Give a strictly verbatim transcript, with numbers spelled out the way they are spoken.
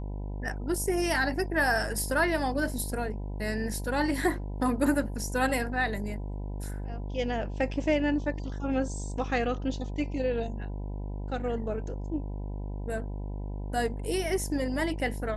لا بصي، هي على فكرة استراليا موجودة في استراليا، لأن استراليا موجودة في استراليا فعلا يعني. اوكي، انا فاكره كفايه ان انا فاكره الخمس بحيرات، مش هفتكر قارات برضو. طيب ايه اسم الملكة الفرعونية